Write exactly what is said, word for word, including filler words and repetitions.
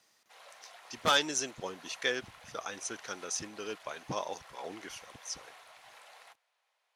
Die Beine sind bräunlich-gelb, vereinzelt kann das hintere Beinpaar auch braun gefärbt sein.